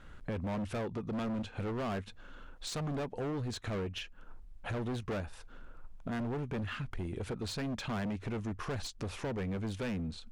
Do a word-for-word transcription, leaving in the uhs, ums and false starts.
Edmond felt that the moment had arrived, summoned up all his courage, held his breath, and would have been happy if at the same time he could have repressed the throbbing of his veins.